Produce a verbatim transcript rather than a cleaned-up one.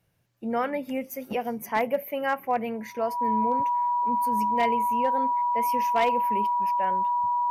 Die Nonne hielt sich ihren Zeigefinger vor den geschlossenen Mund, um zu signalisieren, dass hier Schweigepflicht bestand.